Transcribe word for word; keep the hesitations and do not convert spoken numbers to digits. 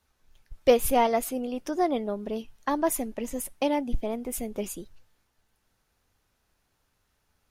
Pese a la similitud en el nombre, ambas empresas eran diferentes entre sí.